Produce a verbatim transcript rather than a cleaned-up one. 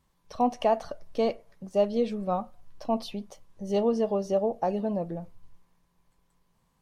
trente-quatre quai Xavier Jouvin, trente-huit, zéro zéro zéro à Grenoble